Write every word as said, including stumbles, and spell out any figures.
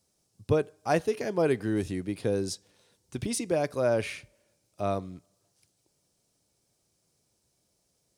but I think I might agree with you because the P C Backlash, um,